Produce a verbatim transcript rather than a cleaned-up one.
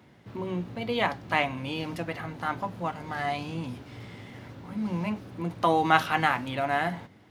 มึงไม่ได้อยากแต่งนี่มึงจะไปทำตามครอบครัวทำไมโอ้ยมึงแม่งมึงโตมาขนาดนี้แล้วนะ